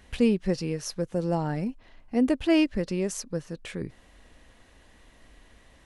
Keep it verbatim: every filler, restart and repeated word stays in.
plea piteous with a lie, and the plea piteous with the truth.